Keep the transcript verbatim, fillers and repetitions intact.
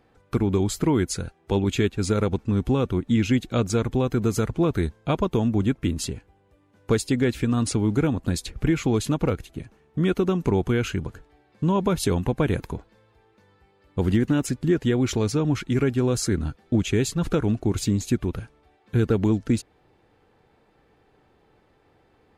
Трудоустроиться, получать заработную плату и жить от зарплаты до зарплаты, а потом будет пенсия. Постигать финансовую грамотность пришлось на практике, методом проб и ошибок. Но обо всем по порядку. В девятнадцать лет я вышла замуж и родила сына, учась на втором курсе института. Это был тысяча